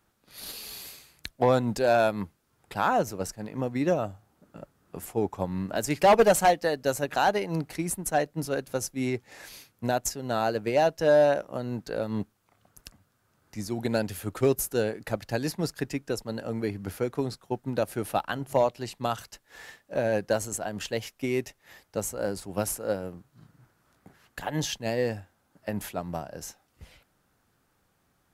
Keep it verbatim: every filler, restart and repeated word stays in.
Und ähm, klar, sowas kann immer wieder äh, vorkommen. Also ich glaube, dass halt, dass er gerade in Krisenzeiten so etwas wie nationale Werte und ähm, die sogenannte verkürzte Kapitalismuskritik, dass man irgendwelche Bevölkerungsgruppen dafür verantwortlich macht, äh, dass es einem schlecht geht, dass äh, sowas äh, ganz schnell entflammbar ist.